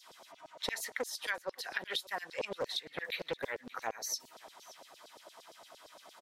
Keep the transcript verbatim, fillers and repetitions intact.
Jessica struggled to understand English in her kindergarten class.